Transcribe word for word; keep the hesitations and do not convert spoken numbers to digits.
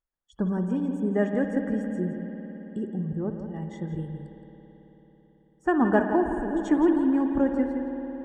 что младенец не дождется крестин и умрет раньше времени. Сам Огарков ничего не имел против,